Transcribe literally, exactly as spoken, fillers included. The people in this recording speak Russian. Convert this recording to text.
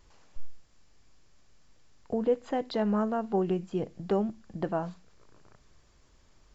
улица джамала волиди дом два